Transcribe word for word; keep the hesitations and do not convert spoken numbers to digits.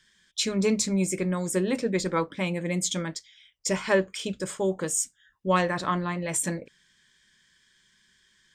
tuned into music and knows a little bit about playing of an instrument to help keep the focus while that online lesson